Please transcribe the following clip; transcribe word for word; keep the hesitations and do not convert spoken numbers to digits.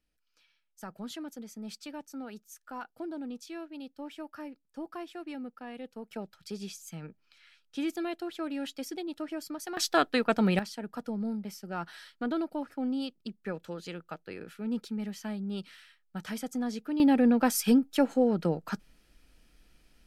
さあ今週末ですね、しちがつのいつか、今度の日曜日に投票会投開票日を迎える東京都知事選。期日前投票を利用してすでに投票を済ませましたという方もいらっしゃるかと思うんですが、まあ、どの候補に一票を投じるかというふうに決める際に、まあ、大切な軸になるのが選挙報道か